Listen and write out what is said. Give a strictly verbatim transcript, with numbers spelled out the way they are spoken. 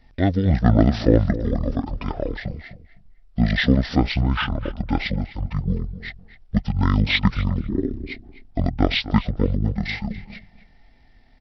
I've always been rather fond of going over empty houses. There's a sort of fascination about the desolate empty rooms, with the nails sticking in the walls, and the dust thick upon the windowsills.